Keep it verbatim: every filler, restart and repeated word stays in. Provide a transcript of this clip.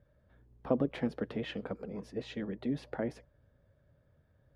Public transportation companies issue reduced price